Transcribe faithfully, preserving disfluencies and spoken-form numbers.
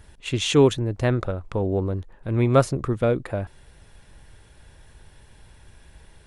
She's short in the temper, poor woman, and we mustn't provoke her.